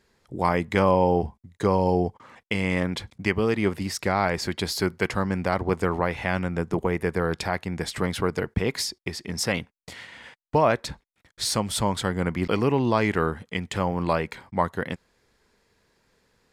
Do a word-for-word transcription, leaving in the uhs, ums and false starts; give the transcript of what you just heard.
why go, go, and the ability of these guys, so just to determine that with their right hand and the, the way that they're attacking the strings or their picks is insane. But some songs are going to be a little lighter in tone, like Marker and